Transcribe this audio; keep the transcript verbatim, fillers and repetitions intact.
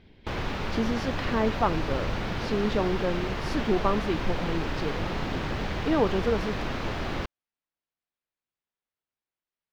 其实是开放的心胸跟试图帮自己拓宽眼界的，因为我觉得这个是